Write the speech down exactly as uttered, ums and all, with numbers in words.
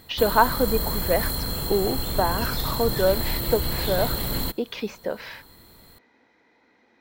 sera redécouverte au par Rodolphe Töpffer et Christophe.